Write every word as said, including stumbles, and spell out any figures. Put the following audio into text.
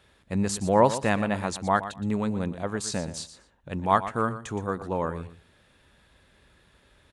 And this moral stamina has marked New England ever since, and marked her to her glory.